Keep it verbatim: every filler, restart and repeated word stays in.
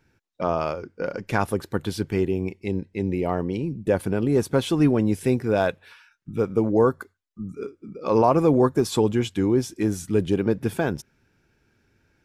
uh, uh, Catholics participating in, in the army, definitely, especially when you think that the, the work, a lot of the work that soldiers do is, is legitimate defense.